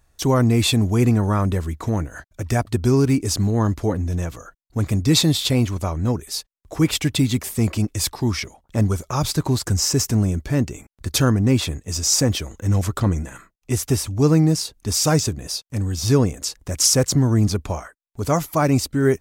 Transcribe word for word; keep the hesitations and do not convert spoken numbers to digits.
To our nation waiting around every corner, adaptability is more important than ever. When conditions change without notice, quick strategic thinking is crucial. And with obstacles consistently impending, determination is essential in overcoming them. It's this willingness, decisiveness, and resilience that sets Marines apart. With our fighting spirit,